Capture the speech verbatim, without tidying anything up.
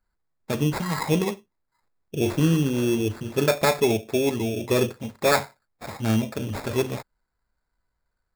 فدي مساحة حلوة، وفي في الفيلا بتاعته بول وجاردن وبتاع، احنا ممكن نستغله.